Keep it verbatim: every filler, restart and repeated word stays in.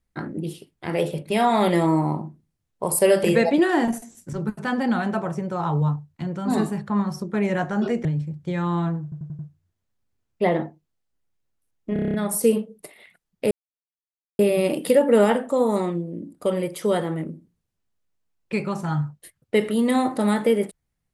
a, dig- a la digestión o, o solo te El hidrata. pepino es supuestamente noventa por ciento agua, entonces Mm, es como súper hidratante y te da digestión. claro, no, sí. Eh, quiero probar con, con lechuga también. ¿Qué cosa? Pepino, tomate, lechuga.